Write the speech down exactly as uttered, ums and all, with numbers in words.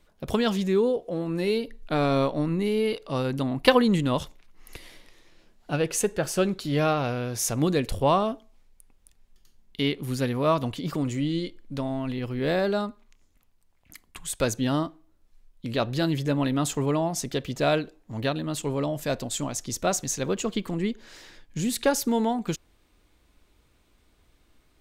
La première vidéo, on est, euh, on est euh, dans Caroline du Nord, avec cette personne qui a euh, sa Model trois, et vous allez voir, donc il conduit dans les ruelles, tout se passe bien, il garde bien évidemment les mains sur le volant, c'est capital, on garde les mains sur le volant, on fait attention à ce qui se passe, mais c'est la voiture qui conduit jusqu'à ce moment que je...